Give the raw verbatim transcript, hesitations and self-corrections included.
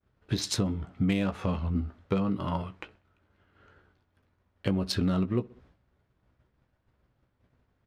bis zum mehrfachen Burnout, emotionale Block